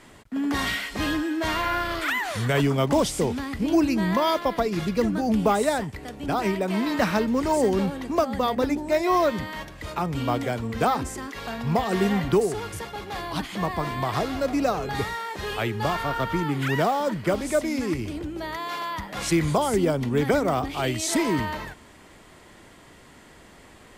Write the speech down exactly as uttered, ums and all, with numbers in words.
Ngayong Agosto, muling mapapaibig ang buong bayan dahil ang minahal mo noon magbabalik ngayon. Ang maganda, maalindog at mapagmahal na dilag ay makakapiling mo na gabi-gabi. Si Marian Rivera ay si